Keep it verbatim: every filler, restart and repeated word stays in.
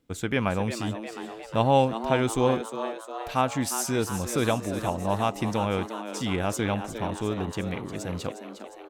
随便买东西，然后他就说他去吃了什么麝香葡萄，然后他听众还有寄给他麝香葡萄，说人间美味三小。